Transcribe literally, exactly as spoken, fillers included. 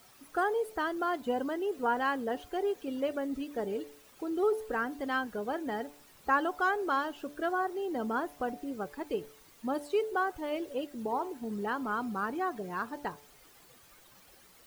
અફઘાનિસ્તાનમાં જર્મની દ્વારા લશ્કરી કિલ્લેબંધી કરેલ કુંદુઝ પ્રાંતના ગવર્નર તાલોકાનમાં શુક્રવારની નમાઝ પડતી વખતે મસ્જિદમાં થયેલ એક બોમ્બ હુમલામાં માર્યા ગયા હતા.